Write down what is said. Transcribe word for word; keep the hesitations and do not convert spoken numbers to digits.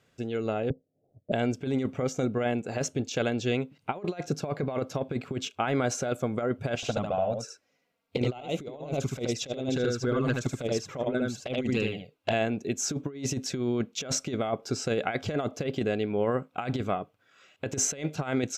in your life, and building your personal brand has been challenging. I would like to talk about a topic which I myself am very passionate about. In life, we all have to face challenges, we all have to face problems every day. And it's super easy to just give up, to say, I cannot take it anymore, I give up. At the same time, it's